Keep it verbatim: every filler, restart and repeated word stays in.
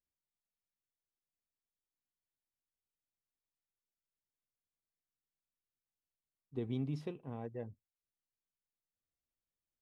¿De Vin Diesel? Ah, ya.